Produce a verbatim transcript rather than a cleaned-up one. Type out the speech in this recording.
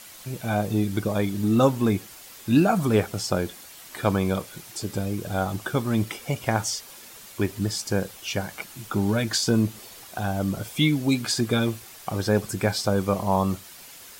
Uh, we've got a lovely, lovely episode coming up today. Uh, I'm covering Kick-Ass with Mister Jack Gregson. Um, a few weeks ago, I was able to guest over on